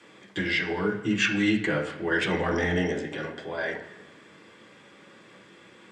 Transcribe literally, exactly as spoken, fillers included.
du jour each week of where's Omar Manning, is he going to play?